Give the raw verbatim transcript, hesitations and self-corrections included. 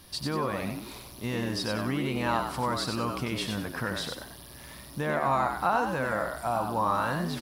doing is uh, reading out for us the location of the cursor. There are other uh, ones